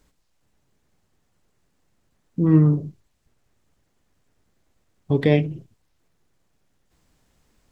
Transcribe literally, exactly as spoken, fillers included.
Ừ, ok.